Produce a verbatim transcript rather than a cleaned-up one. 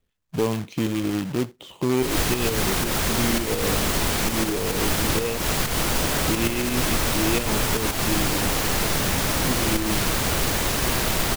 Donc, euh, d'autres étaient un peu plus, euh, plus euh, ouverts et essayaient en fait de, de